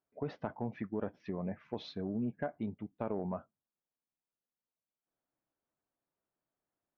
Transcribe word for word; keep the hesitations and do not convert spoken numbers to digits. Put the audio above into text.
Questa configurazione fosse unica in tutta Roma.